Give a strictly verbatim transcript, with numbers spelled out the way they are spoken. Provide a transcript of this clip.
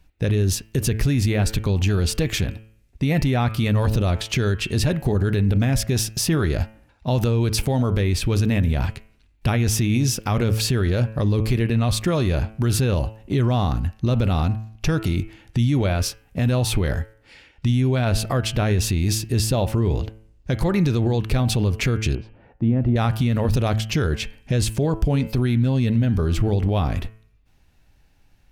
that is, its ecclesiastical jurisdiction. The Antiochian Orthodox Church is headquartered in Damascus, Syria, although its former base was in Antioch. Dioceses out of Syria are located in Australia, Brazil, Iran, Lebanon, Turkey, the U S, and elsewhere. The U S Archdiocese is self-ruled. According to the World Council of Churches, the Antiochian Orthodox Church has four point three million members worldwide.